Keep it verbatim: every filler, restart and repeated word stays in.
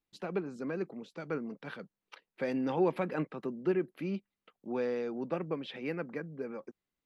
مستقبل الزمالك ومستقبل المنتخب. فان هو فجأة انت تتضرب فيه و- وضربة مش هينة بجد.